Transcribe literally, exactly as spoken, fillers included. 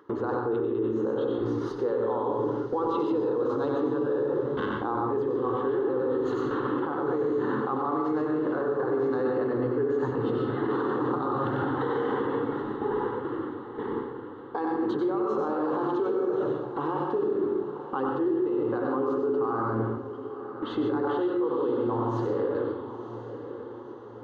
Exactly it is that she's scared of. Once she said there were snakes in her bed. Um, this was not true. There was apparently a mummy snake, a daddy snake, and an Ingrid snake. um, and to be honest, I have to, I have to, I do think that most of the time she's actually probably not scared.